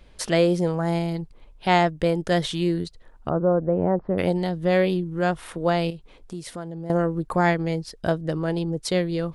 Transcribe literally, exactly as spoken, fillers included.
slaves in land have been thus used. Although they answer in a very rough way these fundamental requirements of the money material